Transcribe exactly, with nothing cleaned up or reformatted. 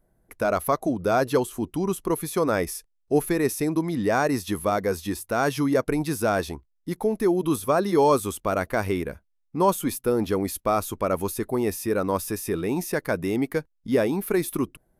dar a faculdade aos futuros profissionais, oferecendo milhares de vagas de estágio e aprendizagem, e conteúdos valiosos para a carreira. Nosso stand é um espaço para você conhecer a nossa excelência acadêmica e a infraestrutura